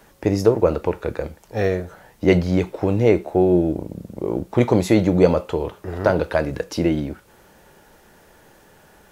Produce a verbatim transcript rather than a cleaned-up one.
perezida w'u Rwanda Paul Kagame eh yagiye ku nteko kuri komisiyo y'igihugu y'amatora gutanga kandidatire yiwe